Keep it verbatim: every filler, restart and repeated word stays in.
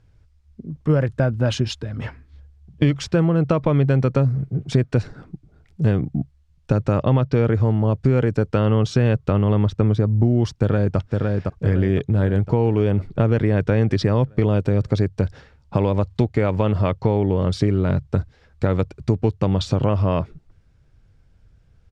pyörittää tätä systeemiä. Yksi tämmöinen tapa, miten tätä sitten tätä amatöörihommaa pyöritetään, on se, että on olemassa tämmöisiä boostereita, tereitä, eli näiden koulujen äveriäitä entisiä oppilaita, jotka sitten haluavat tukea vanhaa kouluaan sillä, että käyvät tuputtamassa rahaa